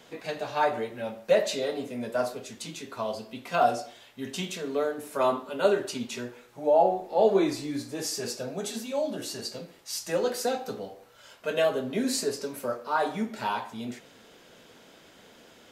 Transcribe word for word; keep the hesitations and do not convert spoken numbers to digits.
Pentahydrate. Now, I bet you anything that that's what your teacher calls it, because your teacher learned from another teacher who all, always used this system, which is the older system, still acceptable. But now the new system for I U P A C, the